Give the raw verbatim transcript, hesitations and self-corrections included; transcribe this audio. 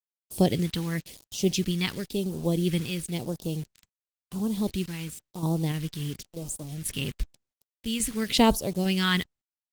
foot in the door. Should you be networking? What even is networking? I want to help you guys all navigate this landscape. These workshops are going on